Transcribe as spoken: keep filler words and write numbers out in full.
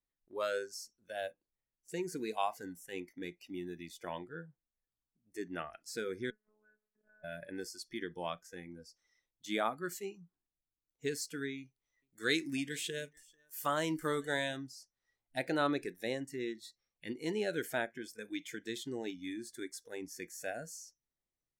was that things that we often think make communities stronger did not. So here, uh, and this is Peter Block saying this, geography, history, great leadership, fine programs, economic advantage, and any other factors that we traditionally use to explain success